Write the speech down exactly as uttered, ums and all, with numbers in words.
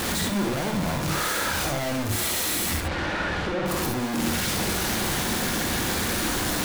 Excuse me, I don't know. Um, if we